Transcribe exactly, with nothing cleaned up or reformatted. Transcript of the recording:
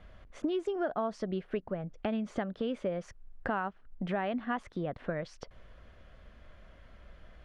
Sneezing will also be frequent and in some cases, cough, dry and husky at first.